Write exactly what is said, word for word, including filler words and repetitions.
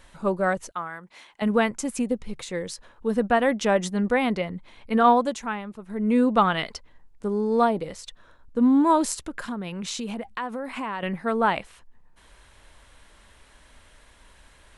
Hogarth's arm and went to see the pictures with a better judge than Brandon, in all the triumph of her new bonnet, the lightest, the most becoming she had ever had in her life.